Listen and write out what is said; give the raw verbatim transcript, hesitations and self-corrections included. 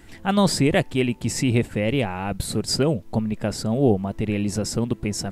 a não ser aquele que se refere à absorção, comunicação ou materialização do pensamento